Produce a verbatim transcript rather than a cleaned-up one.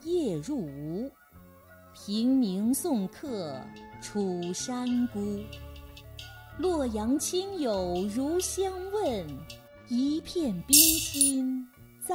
夜入吴，平明送客楚山孤。洛阳亲友如相问，一片冰心